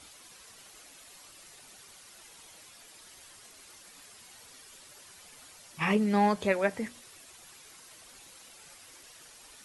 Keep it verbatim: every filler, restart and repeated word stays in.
Ay, no, qué aguacate